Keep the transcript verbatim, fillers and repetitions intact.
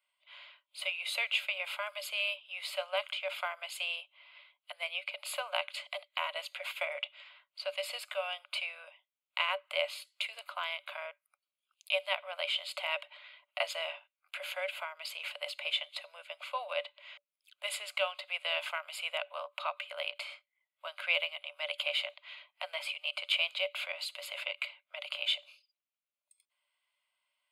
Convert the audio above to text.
So you search for your pharmacy, you select your pharmacy, and then you can select an add as preferred. So this is going to add this to the client card in that Relations tab as a preferred pharmacy for this patient. So moving forward, this is going to be the pharmacy that will populate when creating a new medication, unless you need to change it for a specific medication.